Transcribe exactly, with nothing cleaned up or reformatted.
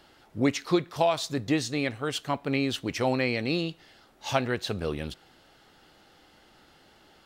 which could cost the Disney and Hearst companies, which own A and E, hundreds of millions.